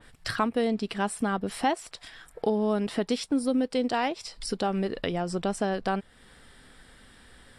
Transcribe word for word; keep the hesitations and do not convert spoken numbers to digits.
trampeln die Grasnarbe fest und verdichten somit den Deich, so damit, ja, sodass er dann